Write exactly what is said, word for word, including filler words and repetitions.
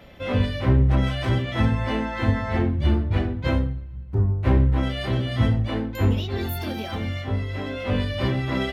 Greenman Studio.